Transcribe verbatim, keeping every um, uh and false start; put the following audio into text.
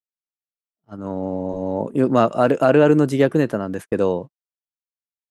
あの、よまあ、あるあるあるの自虐ネタなんですけど